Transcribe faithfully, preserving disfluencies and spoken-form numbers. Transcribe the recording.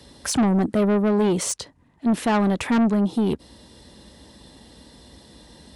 Next moment they were released and fell in a trembling heap.